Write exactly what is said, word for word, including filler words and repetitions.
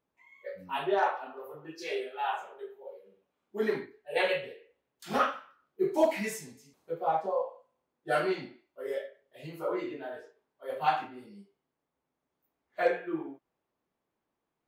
Adia and Prophet the chair last of the coin. William, I am dead. Ma, a poke listening, the part of Yamin, or him for waiting at it, or your party baby. Hello.